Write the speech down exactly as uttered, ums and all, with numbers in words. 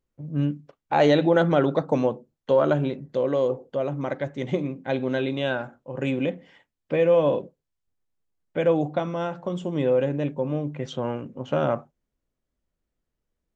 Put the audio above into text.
Mm, Hay algunas malucas como todas las, li- todos los- todas las marcas tienen alguna línea horrible, pero, pero buscan más consumidores del común que son, o sea,